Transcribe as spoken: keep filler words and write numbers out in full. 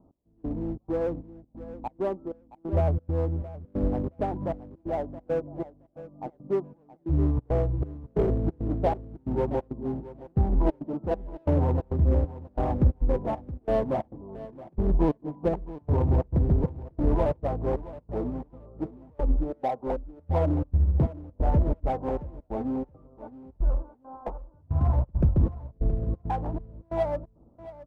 I don't get like this. I can't like this. I give you